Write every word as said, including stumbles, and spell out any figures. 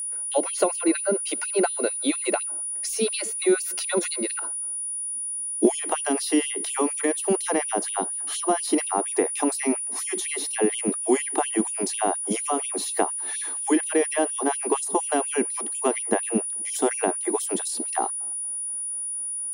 어불성설이라는 비판이 나오는 이유입니다. 씨비에스 뉴스 김영준입니다. 오일팔 당시 김영준의 총탄에 맞아 하반신이 마비돼 평생 후유증에 시달린 오일팔 유공자 이광영 씨가 오일팔에 대한 원한과 서운함을 묻고 가겠다는 유서를 남기고 숨졌습니다.